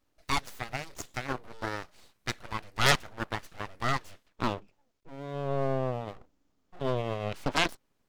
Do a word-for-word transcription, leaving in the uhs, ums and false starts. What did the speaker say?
Está diferente? Tem alguma peculiaridade, alguma particularidade? Hum, hum, hum, você vai